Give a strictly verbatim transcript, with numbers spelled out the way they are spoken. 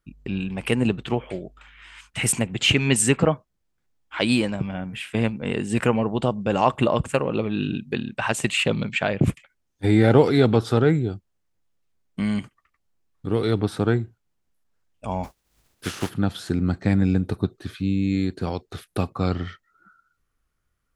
المكان اللي بتروحه تحس انك بتشم الذكرى. حقيقي انا ما مش فاهم، هي الذكرى مربوطة بالعقل اكتر ولا بال... بال... بحاسة الشم؟ مش عارف. هي رؤية بصرية. امم. رؤية بصرية. اه. تشوف نفس المكان اللي انت كنت فيه، تقعد تفتكر.